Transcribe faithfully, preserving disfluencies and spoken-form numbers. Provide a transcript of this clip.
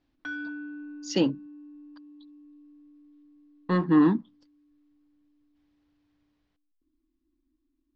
Sim. Uhum.